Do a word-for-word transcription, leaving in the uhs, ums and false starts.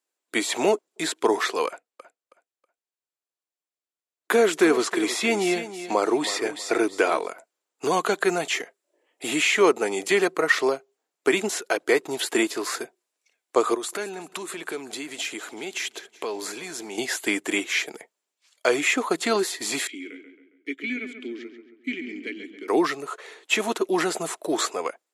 Письмо из прошлого. Каждое воскресенье Маруся рыдала. Ну а как иначе? Еще одна неделя прошла, принц опять не встретился. По хрустальным туфелькам девичьих мечт ползли змеистые трещины. А еще хотелось зефира, эклеров тоже, или миндальных пирожных, чего-то ужасно вкусного,